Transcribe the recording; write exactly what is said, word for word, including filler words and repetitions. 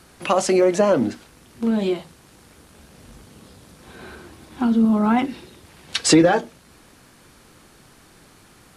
Passing your exams. Were you? I'll do all right. See that?